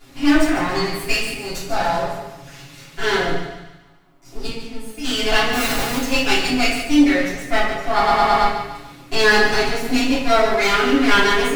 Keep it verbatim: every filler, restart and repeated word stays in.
pans around and it's facing the twelve, um, you can see that I'm going to take my index finger to start the claw, and I just make it go around and around.